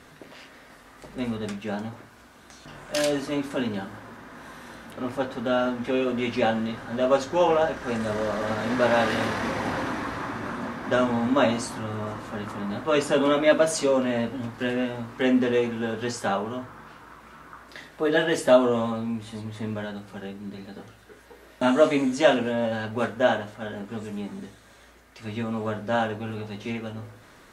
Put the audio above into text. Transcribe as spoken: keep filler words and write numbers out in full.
Vengo da Viggiano. Eh, sei in falegname. L'ho fatto da avevo dieci anni. Andavo a scuola e poi andavo a imparare da un maestro a fare il falegname. Poi è stata una mia passione pre prendere il restauro. Poi dal restauro mi sono, mi sono imparato a fare il modellatore. Ma proprio iniziare a guardare, a fare proprio niente. Ti facevano guardare quello che facevano.